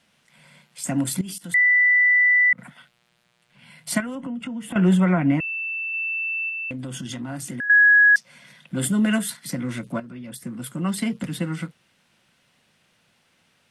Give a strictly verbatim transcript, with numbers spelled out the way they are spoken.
Estamos listos para el programa. Saludo con mucho gusto a Luz Balvanera, haciendo sus llamadas telefónicas. Los números, se los recuerdo, ya usted los conoce, pero se los recuerdo.